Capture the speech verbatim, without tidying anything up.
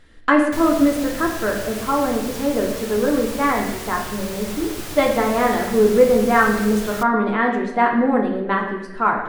I suppose Mister Cuthbert is hauling potatoes to the lily stand this afternoon, is he? Said Diana, who had ridden down to Mister Harmon Andrews that morning in Matthew's cart.